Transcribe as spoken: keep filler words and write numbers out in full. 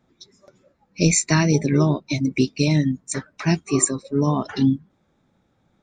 He studied law and began the practice of law in